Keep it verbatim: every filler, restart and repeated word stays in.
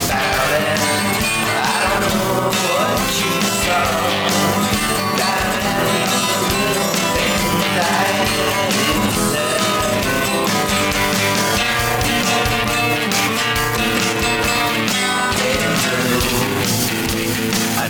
I